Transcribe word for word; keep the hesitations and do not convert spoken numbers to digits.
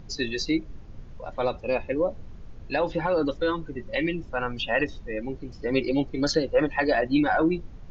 جيسي وقفلها بطريقه حلوه. لو في حاجه اضافيه ممكن تتعمل فانا مش عارف ممكن تتعمل ايه. ممكن مثلا يتعمل حاجه قديمه قوي